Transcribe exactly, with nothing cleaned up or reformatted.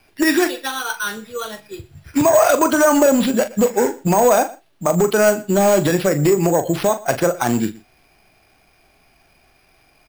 Kita anju ala ki. Mawa botala mbaya musuda do mawa ba botala na Jalifa de moka kufa atel andi.